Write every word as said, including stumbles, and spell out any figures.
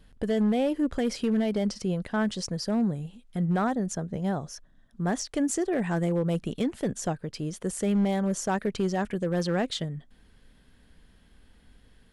But then they who place human identity in consciousness only, and not in something else, must consider how they will make the infant Socrates the same man with Socrates after the resurrection.